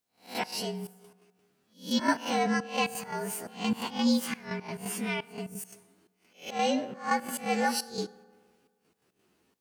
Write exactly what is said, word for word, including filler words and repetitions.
actions. Iba't ibang vessels and any town of the Samaritans. Going on to the Lost Sheep.